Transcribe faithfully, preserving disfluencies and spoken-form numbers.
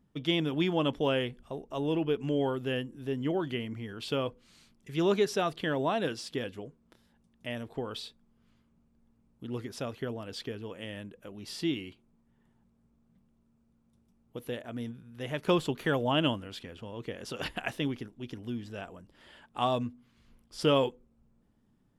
a game that we want to play a, a little bit more than than your game here. So if you look at South Carolina's schedule, and of course we look at South Carolina's schedule and uh, we see what they I mean they have Coastal Carolina on their schedule. Okay, so I think we can we can lose that one. Um, so